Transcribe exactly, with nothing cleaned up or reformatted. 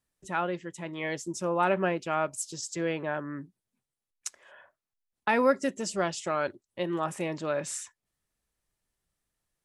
hospitality for ten years. And so a lot of my jobs just doing, um, I worked at this restaurant in Los Angeles